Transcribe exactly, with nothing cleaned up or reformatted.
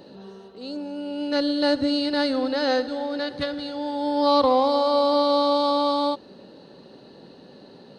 إن الذين ينادونك من وراء